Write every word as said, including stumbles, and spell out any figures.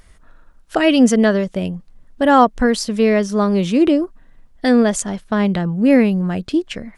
Fighting's another thing, but I'll persevere as long as you do, unless I find I'm wearying my teacher.